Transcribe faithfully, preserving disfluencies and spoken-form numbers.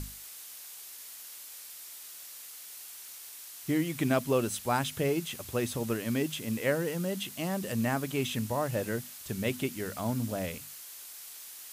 Here you can upload a splash page, a placeholder image, an error image, and a navigation bar header to make it your own way.